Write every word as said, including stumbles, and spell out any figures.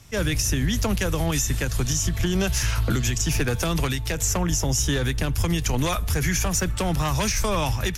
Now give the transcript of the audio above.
Avec ses huit encadrants et ses quatre disciplines, l'objectif est d'atteindre les quatre cents licenciés avec un premier tournoi prévu fin septembre à Rochefort. Et